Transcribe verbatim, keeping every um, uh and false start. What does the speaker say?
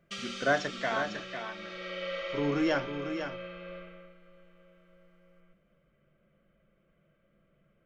หยุดราชการราชการรู้หรือยังรู้หรือยัง